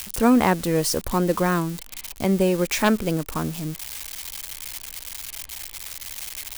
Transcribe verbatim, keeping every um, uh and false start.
thrown Abderus upon the ground, and they were trampling upon him.